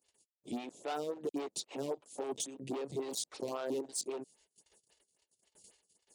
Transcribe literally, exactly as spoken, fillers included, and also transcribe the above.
He found it helpful to give his clients information